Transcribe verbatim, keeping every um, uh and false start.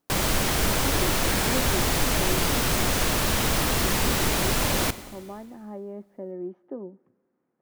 command higher salaries too